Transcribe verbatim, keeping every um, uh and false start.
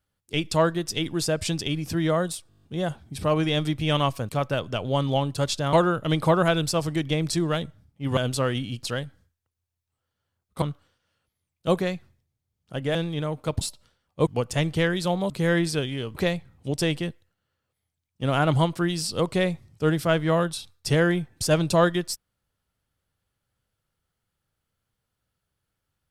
Eight targets, eight receptions, eighty-three yards. Yeah, he's probably the M V P on offense. Caught that, that one long touchdown. Carter, I mean, Carter had himself a good game too, right? He, I'm sorry, he eats, right? Okay. Again, you know, a couple, oh, what, ten carries almost? Carries, uh, yeah, okay, we'll take it. You know, Adam Humphries, okay, thirty-five yards. Terry, seven targets.